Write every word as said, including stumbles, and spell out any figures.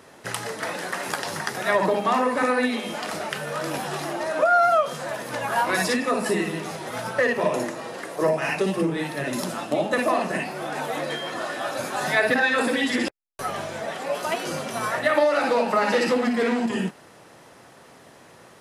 Andiamo con Mauro Carrarini, Francesco Azzini e poi Roberto Turri Carissa Monteforte. Ringraziamo i nostri amici. Andiamo ora con Francesco Michelluti.